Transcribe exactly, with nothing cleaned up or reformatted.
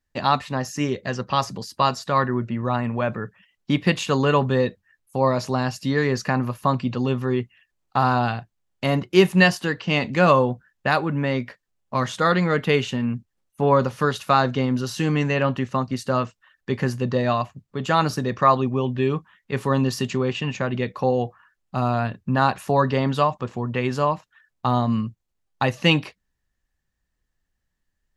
The option I see as a possible spot starter would be Ryan Weber. He pitched a little bit for us last year. He has kind of a funky delivery. Uh, and if Nestor can't go, that would make our starting rotation for the first five games, assuming they don't do funky stuff because of the day off, which honestly they probably will do if we're in this situation, to try to get Cole uh, not four games off, but four days off. Um, I think